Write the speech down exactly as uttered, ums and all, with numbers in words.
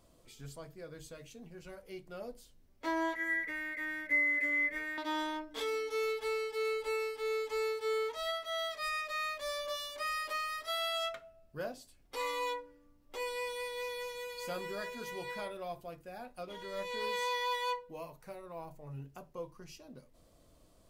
It's just like the other section. Here's our eight notes. Rest. Some directors will cut it off like that. Other directors will cut it off on an up bow crescendo.